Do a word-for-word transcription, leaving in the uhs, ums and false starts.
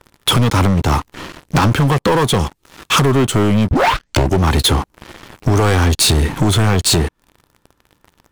전혀 다릅니다. 남편과 떨어져 하루를 조용히 보고 말이죠. 울어야 할지 웃어야 할지